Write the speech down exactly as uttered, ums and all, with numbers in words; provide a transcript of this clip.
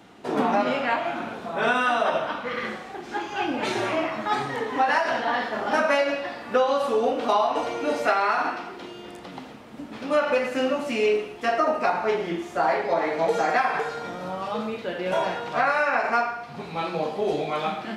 เออเพราะนั้นถ้าเป็นโดสูงของลูกสามเมื่อเป็นซึ่งลูกสี่จะต้องกลับไปหยิบสายปล่อยของสายด้านอ๋อมีตัวเดียวเลยอ่าครับมันหมดคู่ของมันแล้ว